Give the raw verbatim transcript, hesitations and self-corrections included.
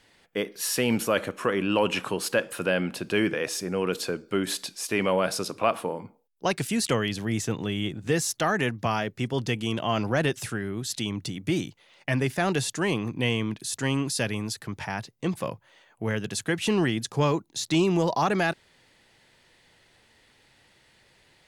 it seems like a pretty logical step for them to do this in order to boost SteamOS as a platform. Like a few stories recently, this started by people digging on Reddit through SteamDB, and they found a string named string settings compat info, where the description reads, quote, Steam will automatically